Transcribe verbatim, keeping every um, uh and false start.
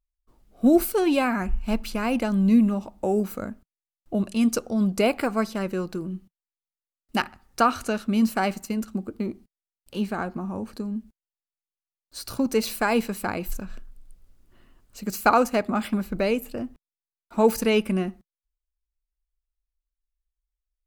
Hoeveel jaar heb jij dan nu nog over om in te ontdekken wat jij wilt doen? Nou, tachtig min vijfentwintig moet ik het nu even uit mijn hoofd doen. Als het goed is, vijfenvijftig. Als ik het fout heb, mag je me verbeteren. Hoofdrekenen